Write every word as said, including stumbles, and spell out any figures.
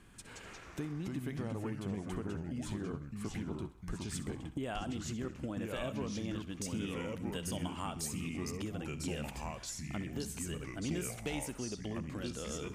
They need to figure out a way to make Twitter easier for people to participate. Yeah, I mean, to your point, if ever a management team that's on the hot seat was given a gift, I mean, this is it. I mean, this is basically the blueprint of